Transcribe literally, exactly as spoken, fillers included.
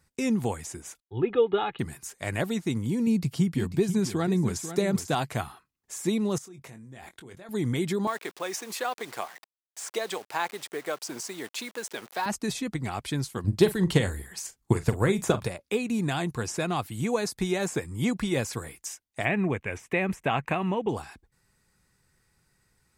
invoices, legal documents, and everything you need to keep your business running with Stamps dot com. Seamlessly connect with every major marketplace and shopping cart. Schedule package pickups and see your cheapest and fastest shipping options from different carriers, with rates up to eighty-nine percent off U S P S and U P S rates, and with the Stamps dot com mobile app.